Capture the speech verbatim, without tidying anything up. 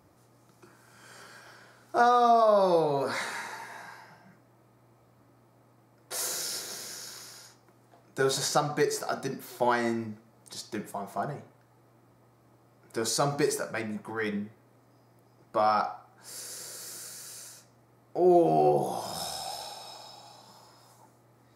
Oh, there was just some bits that I didn't find, just didn't find funny. There were some bits that made me grin, but oh,